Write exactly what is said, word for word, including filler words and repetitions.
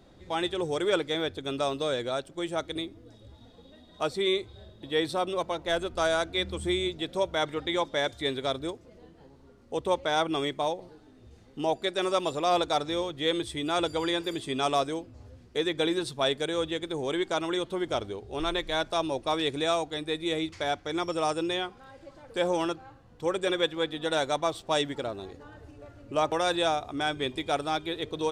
पानी चलो होर भी हल्के में गंदा आउंदा होएगा, इस कोई शक नहीं। असी जज साहब नूं आपां कह दिता है कि तुसीं जिथों पैप टुटी है पैप चेंज कर दिओ, उत्थों पैप नवीं पाओ, मौके ते इन्हां दा मसला हल कर दिओ। जे मशीनां लगण वालियां ते मशीनां ला दिओ, इहदी गली की सफाई करिओ, जे किते होर भी करन वाली उत्थों भी कर दिओ। उन्होंने कहता मौका वेख लिया, वो कहते जी असीं पैप पहलां बदला दिंदे आ ते हुण थोड़े दिन विच विच जिहड़ा हैगा बस सफाई भी करा देंगे। ला थोड़ा जिहा मैं बेनती करदा कि एक दो